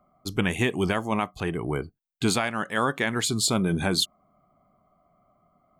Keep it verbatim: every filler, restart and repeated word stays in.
has been a hit with everyone I've played it with. Designer Eric Anderson Sundin has